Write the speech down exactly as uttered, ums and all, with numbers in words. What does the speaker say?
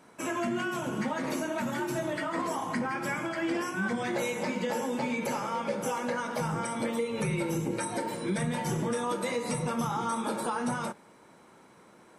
एक जरूरी काम कान्हा कहाँ मिलेंगे, मैंने ढूंढो देश तमाम कान्हा।